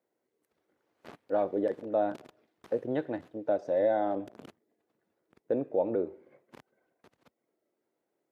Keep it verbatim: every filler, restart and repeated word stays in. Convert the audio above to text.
Rồi bây giờ chúng ta cái thứ nhất này, chúng ta sẽ uh, tính quãng đường.